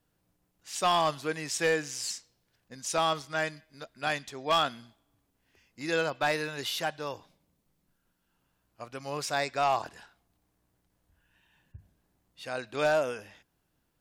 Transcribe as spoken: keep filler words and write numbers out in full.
Psalms when he says in Psalms nine, ninety-one, he that abideth in the shadow of the Most High God shall dwell